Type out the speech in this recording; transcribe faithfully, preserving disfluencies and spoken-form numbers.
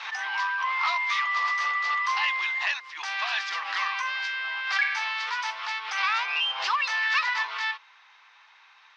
You're not happy about it. I will help you find your girl. Daddy, you're incredible.